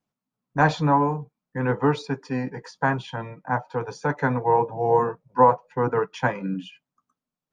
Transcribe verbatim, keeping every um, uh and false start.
National university expansion after the Second World War brought further change.